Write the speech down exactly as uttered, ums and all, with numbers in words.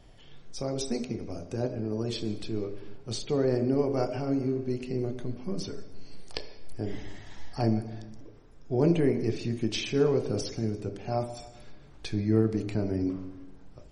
So I was thinking about that in relation to a, a story I know about how you became a composer. And I'm wondering if you could share with us kind of the path to your becoming